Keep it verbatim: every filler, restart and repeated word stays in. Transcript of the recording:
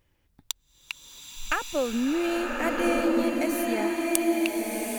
Apel nyui aɖee nye esia.